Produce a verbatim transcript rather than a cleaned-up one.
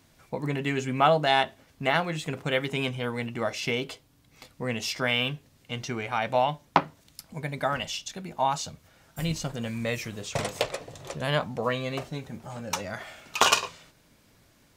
What we're gonna do is we muddle that. Now we're just gonna put everything in here. We're gonna do our shake. We're gonna strain into a highball. We're gonna garnish. It's gonna be awesome. I need something to measure this with. Did I not bring anything to, oh, there they are.